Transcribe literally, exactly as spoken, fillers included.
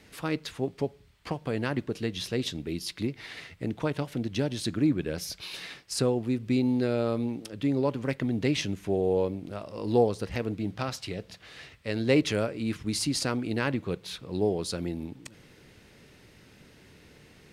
fight for, for proper and adequate legislation, basically, and quite often the judges agree with us. So we've been um, doing a lot of recommendation for uh, laws that haven't been passed yet, and later, if we see some inadequate laws, I mean,